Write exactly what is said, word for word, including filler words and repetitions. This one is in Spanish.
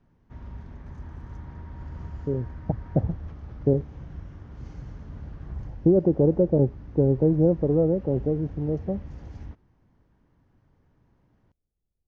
Sí, sí. Fíjate que ahorita que, me- que me estás diciendo, perdón, ¿eh? Que me estás diciendo eso,